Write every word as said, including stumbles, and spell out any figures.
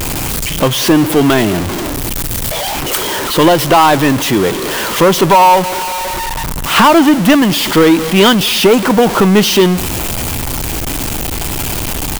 of sinful man. So let's dive into it. First of all, how does it demonstrate the unshakable commission